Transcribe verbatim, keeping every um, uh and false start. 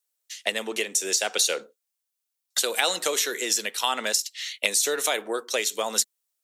And then we'll get into this episode. So Alan Kocher is an economist and certified workplace wellness